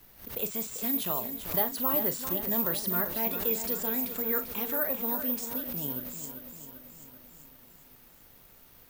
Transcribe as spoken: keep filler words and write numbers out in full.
It's essential. That's why the Sleep Number Smart Bed is designed for your ever-evolving sleep needs.